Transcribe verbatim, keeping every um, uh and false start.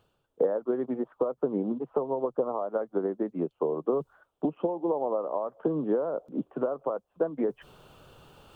Eğer böyle bir risk varsa niye Milli Savunma Bakanı hala görevde diye sordu. Bu sorgulamalar artınca iktidar partisinden bir açıklama